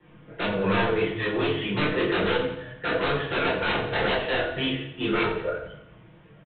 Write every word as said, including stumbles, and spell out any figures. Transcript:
Rectangular distribuït simètricament que consta de planta baixa, pis i golfes.